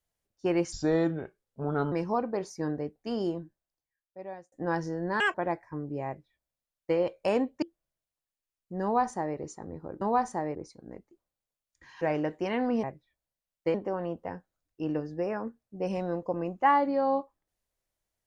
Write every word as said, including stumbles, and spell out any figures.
quieres ser una mejor versión de ti, pero no haces nada para cambiar de en ti, no vas a ver esa mejor, no vas a ver versión de ti. Pero ahí lo tienen, mi gente bonita, y los veo. Déjenme un comentario.